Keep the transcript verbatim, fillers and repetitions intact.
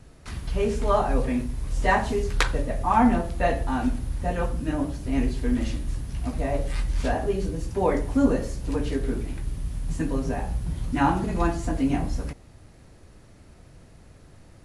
case law, I will bring statutes, that there are no fed, um, federal minimum standards for emissions. Okay? So that leaves this board clueless to what you're approving. Simple as that. Now I'm going to go on to something else. Okay?